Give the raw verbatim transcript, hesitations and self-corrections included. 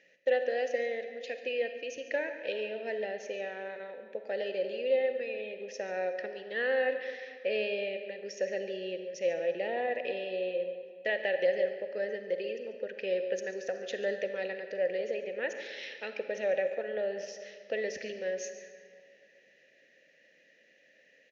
Trato de hacer mucha actividad física, eh, ojalá sea un poco al aire libre, me gusta caminar, eh, me gusta salir, no sé, a bailar, eh, tratar de hacer un poco de senderismo porque pues me gusta mucho lo del tema de la naturaleza y demás, aunque pues ahora con los, con los climas